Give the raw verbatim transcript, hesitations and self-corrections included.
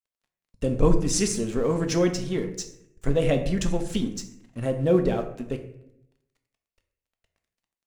Then both the sisters were overjoyed to hear it, for they had beautiful feet, and had no doubt that they